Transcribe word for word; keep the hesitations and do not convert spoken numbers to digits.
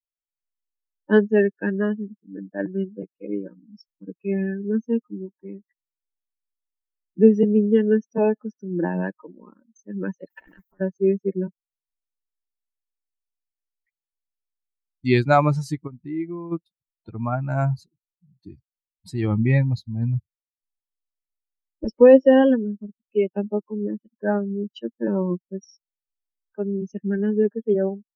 tan cercana sentimentalmente que digamos, porque no sé, como que desde niña no estaba acostumbrada como a ser más cercana, por así decirlo. ¿Y es nada más así contigo, tu hermana? ¿Se, se llevan bien más o menos? Pues puede ser a lo mejor porque yo tampoco me he acercado mucho, pero pues con mis hermanas veo que se llevan